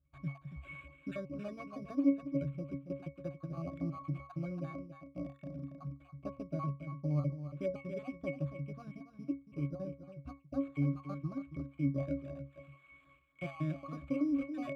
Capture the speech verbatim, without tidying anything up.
Men, men jag tänker att det är fokus på professionella många och så börjar det på det är det är så det var mycket då pappa sin mamma så tidigare och sen